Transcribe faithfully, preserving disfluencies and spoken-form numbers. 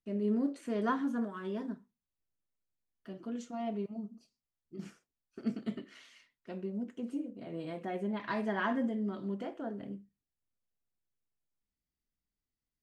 كان بيموت في لحظة معينة. كان كل شوية بيموت. كان بيموت كتير يعني، انت عايزين عايزة العدد الموتات ولا ايه؟